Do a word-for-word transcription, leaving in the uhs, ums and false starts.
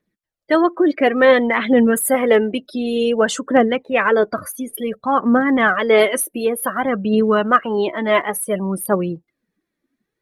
توكل كرمان، أهلًا وسهلًا بِكِ، وشكرًا لكِ على تخصيص لقاء معنا على إس بي إس عربي، ومعي أنا آسيا الموسوي.